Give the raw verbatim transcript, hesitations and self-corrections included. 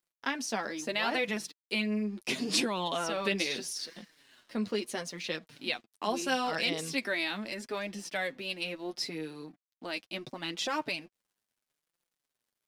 I'm sorry. So now what? They're just in control of so the news. Just complete censorship. Yep. Also, Instagram in. is going to start being able to like implement shopping